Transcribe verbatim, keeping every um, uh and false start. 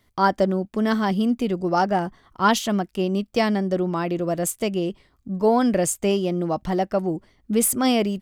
ಆತನು ಪುನಃ ಹಿಂತಿರುಗುವಾಗ ಆಶ್ರಮಕ್ಕೆ ನಿತ್ಯಾನಂದರು ಮಾಡಿರುವ ರಸ್ತೆಗೆ ಗೋನ್ ರಸ್ತೆ ಎನ್ನುವ ಫಲಕವು ವಿಸ್ಮಯರೀತಿಯಲ್ಲಿ